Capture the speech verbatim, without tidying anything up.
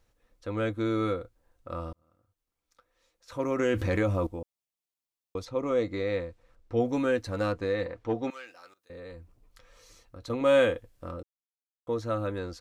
정말 그 어, 서로를 배려하고 서로에게 복음을 전하되 복음을 나누되 정말 어, 포사하면서